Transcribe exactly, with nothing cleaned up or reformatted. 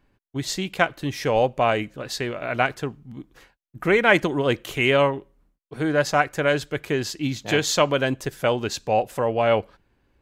we see Captain Shaw by, let's say, an actor. Gray and I don't really care who this actor is because he's yeah. just someone in to fill the spot for a while.